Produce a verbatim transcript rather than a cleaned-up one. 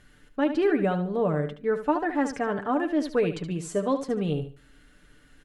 My dear young lord, your father has gone out of his way to be civil to me.